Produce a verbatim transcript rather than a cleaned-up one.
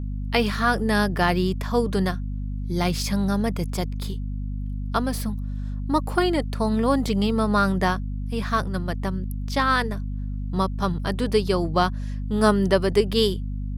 ꯑꯩꯍꯥꯛꯅ ꯒꯥꯔꯤ ꯊꯧꯗꯨꯅ ꯂꯥꯏꯁꯪ ꯑꯃꯗ ꯆꯠꯈꯤ ꯑꯃꯁꯨꯡ ꯃꯈꯣꯏꯅ ꯊꯣꯡ ꯂꯣꯟꯗ꯭ꯔꯤꯉꯩ ꯃꯃꯥꯡꯗ ꯑꯩꯍꯥꯛꯅ ꯃꯇꯝ ꯆꯥꯅ ꯃꯐꯝ ꯑꯗꯨꯗ ꯌꯧꯕ ꯉꯝꯗꯕꯗꯒꯤ